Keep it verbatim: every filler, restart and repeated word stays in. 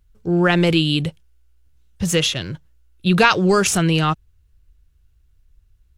remedied position. You got worse on the offense.